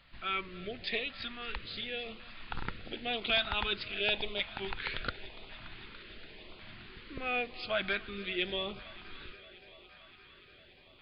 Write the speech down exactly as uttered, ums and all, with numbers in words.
ähm, Motelzimmer hier mit meinem kleinen Arbeitsgerät im MacBook. Mal zwei Betten wie immer.